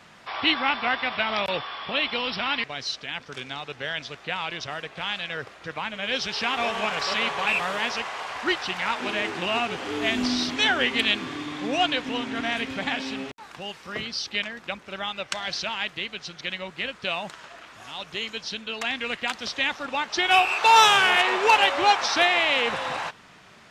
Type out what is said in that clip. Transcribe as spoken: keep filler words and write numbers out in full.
He robbed Arcabello. Play goes on by Stafford, and now the Barons look out. Here's Hardekainen or Turbine, and it is a shot. Oh, what a save by Mrazek, reaching out with that glove and snaring it in wonderful and dramatic fashion. Pulled free, Skinner dumped it around the far side. Davidson's going to go get it, though. Now Davidson to Lander, look out to Stafford, walks in. Oh, my! What a glove save!